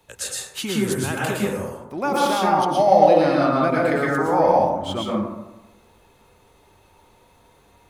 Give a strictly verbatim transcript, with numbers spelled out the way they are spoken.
Here's Matt Kittle. The left sounds all in on Medicare for all. Some